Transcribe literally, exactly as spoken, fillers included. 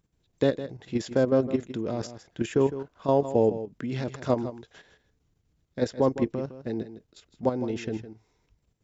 that his farewell gift to us, to show how far we have come as one people and one nation.